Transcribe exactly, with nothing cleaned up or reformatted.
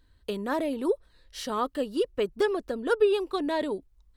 ఎన్ఆర్ఐలు షాకయ్యి పెద్ద మొత్తంలో బియ్యం కొన్నారు.